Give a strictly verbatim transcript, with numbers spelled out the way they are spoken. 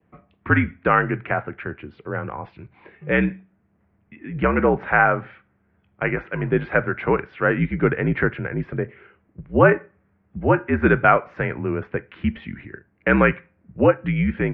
pretty darn good Catholic churches around Austin. And young adults have, I guess, I mean, they just have their choice, right? You could go to any church on any Sunday. What, what is it about Saint Louis that keeps you here? And like, what do you think